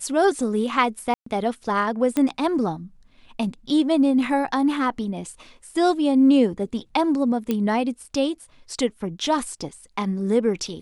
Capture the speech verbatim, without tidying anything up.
Rosalie had said that a flag was an emblem, and even in her unhappiness, Sylvia knew that the emblem of the United States stood for justice and liberty.